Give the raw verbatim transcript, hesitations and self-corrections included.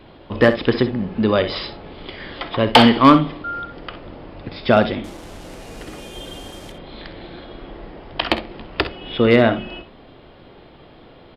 of that specific device. So I turn it on. It's charging. So yeah.